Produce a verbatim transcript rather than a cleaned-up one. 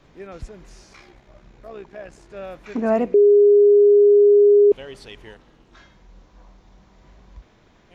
you know, since probably past uh, fifteen. Very safe here.